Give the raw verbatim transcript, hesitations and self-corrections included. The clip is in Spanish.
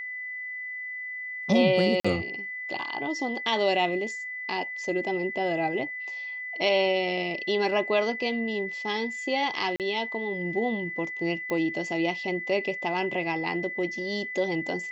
Oh, un pollito. Eh, claro, son adorables, absolutamente adorables. Eh, y me recuerdo que en mi infancia había como un boom por tener pollitos. Había gente que estaban regalando pollitos, entonces